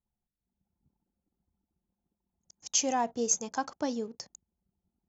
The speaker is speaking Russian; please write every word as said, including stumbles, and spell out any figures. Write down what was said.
вчера песня как поют